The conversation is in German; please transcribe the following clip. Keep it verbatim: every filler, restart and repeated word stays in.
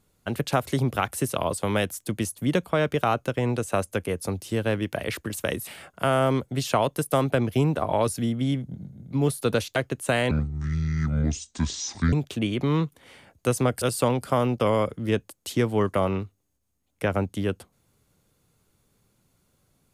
landwirtschaftlichen Praxis aus? Wenn man jetzt, du bist Wiederkäuerberaterin, das heißt, da geht es um Tiere wie beispielsweise. Ähm, wie schaut es dann beim Rind aus? Wie, wie muss da das gestaltet sein? Wie muss das Rind leben, dass man sagen kann, da wird Tierwohl dann garantiert?